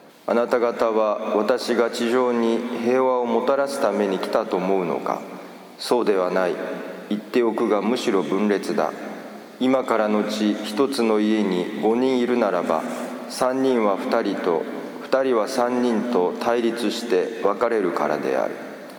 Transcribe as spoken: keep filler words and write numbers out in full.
あなた方は私が地上に平和をもたらすために来たと思うのか。そうではない。言っておくがむしろ分裂だ。今からのち一つの家に五人いるならば、三人は二人と二人は三人と対立して分かれるからである。